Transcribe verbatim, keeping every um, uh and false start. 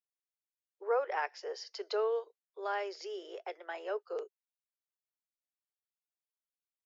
road access to Dolisie and Mayoko.